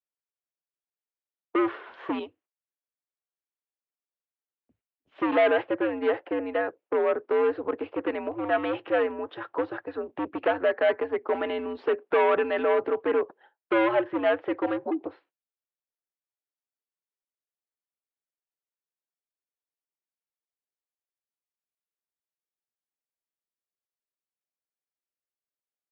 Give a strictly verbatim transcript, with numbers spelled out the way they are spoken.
Uf, sí. Sí, la verdad es que tendrías que venir a probar todo eso porque es que tenemos una mezcla de muchas cosas que son típicas de acá, que se comen en un sector, en el otro, pero todos al final se comen juntos.